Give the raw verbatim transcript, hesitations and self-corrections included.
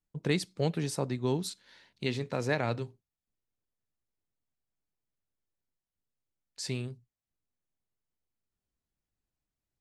três pontos de saldo de gols e a gente tá zerado. Sim.